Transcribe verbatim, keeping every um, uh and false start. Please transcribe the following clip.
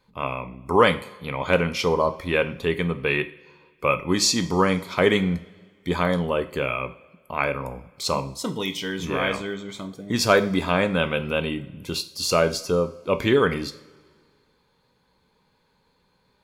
Um, Brink, you know, hadn't showed up. He hadn't taken the bait. But we see Brink hiding behind, like, uh, I don't know, some... Some bleachers, yeah, risers or something. He's hiding behind them, and then he just decides to appear, and he's